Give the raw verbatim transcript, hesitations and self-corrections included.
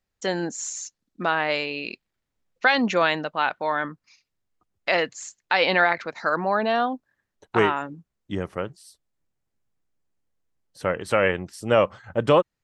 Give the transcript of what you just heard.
since my friend joined the platform, it's I interact with her more now. Wait, um, you have friends? Sorry, sorry. No, I don't.